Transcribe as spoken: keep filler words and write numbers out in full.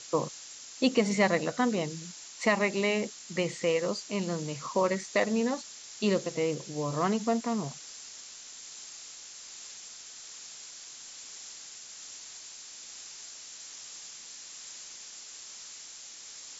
todo. Y que si se arregla también, se arregle de ceros en los mejores términos y lo que te digo, borrón y cuenta nueva.